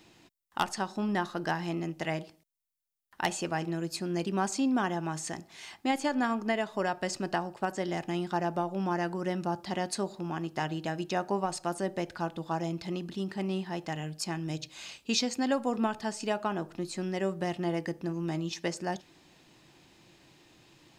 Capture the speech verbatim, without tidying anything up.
Արցախում նախագահ են ընտրել։ Այս եւ այլ նորությունների մասին մանրամասն։ Միացյալ Նահանգները խորապես մտահոգված է Լեռնային Ղարաբաղում արագորեն վատթարացող հումանիտար իրավիճակով, ասված է պետքարտուղար Էնթոնի Բլինքենի հայտարարության մեջ, հիշեցնելով, որ մարդասիրական օգնություններով բեռները գտնվում են ինչպես լաջ